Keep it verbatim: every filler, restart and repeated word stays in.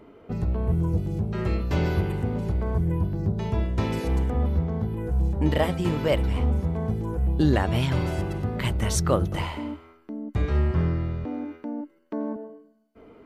Ràdio Berga. La veu que t'escolta.